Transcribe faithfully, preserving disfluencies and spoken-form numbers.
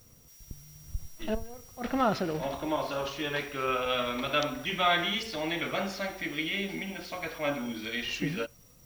On recommence alors. On recommence. Alors, je suis avec euh, Madame Duban-Alice. On est le vingt-cinq février mille neuf cent quatre-vingt-douze et je suis